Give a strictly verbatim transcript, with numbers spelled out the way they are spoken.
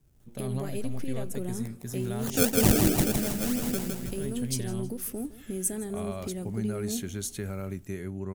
ingwa iri kwiragura iyinukira mugufu nezana n'umupira gurimo. Spomínali ste, že ste hrali tie euro